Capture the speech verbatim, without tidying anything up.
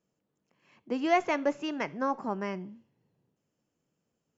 The U S embassy made no comment.